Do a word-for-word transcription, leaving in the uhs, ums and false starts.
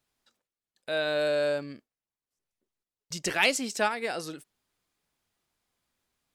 ähm, die dreißig Tage, also